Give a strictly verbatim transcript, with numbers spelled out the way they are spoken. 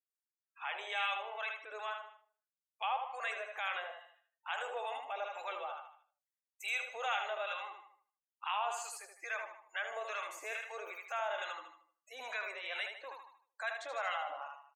அணியாவும் உரைத்திடுவான். பாப்புனை இதற்கான அனுபவம் பல புகழ்வார். தீர்ப்புற அன்னவலும் ஆசு சித்திரம் நன்முதிரம் சேர்ப்புறு வித்தாரனும் தீங்கவிதை அனைத்தும் கற்று வரலாமார்.